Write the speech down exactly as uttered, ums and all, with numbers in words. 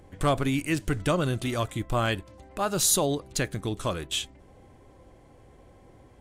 The property is predominantly occupied by the Seoul Technical College.